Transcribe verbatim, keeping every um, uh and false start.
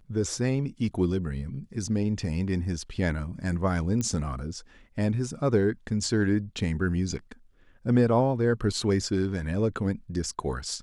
The same equilibrium is maintained in his piano and violin sonatas and his other concerted chamber music, amid all their persuasive and eloquent discourse.